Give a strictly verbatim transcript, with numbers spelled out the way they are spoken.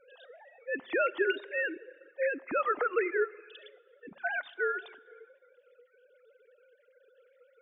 and judges and, and government leaders and pastors.